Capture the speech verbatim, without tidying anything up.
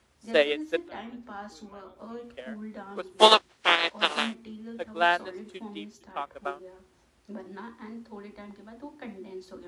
say it did not time pass while Earth cooled down, was full of और जो material था वो solid form में start हो गया बनना एंड थोड़े टाइम के बाद वो कंडेंस हो गया